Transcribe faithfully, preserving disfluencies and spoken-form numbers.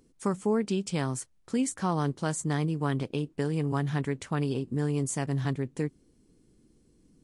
For four details, please call on plus ninety-one to eight billion one hundred twenty-eight million seven hundred thirty.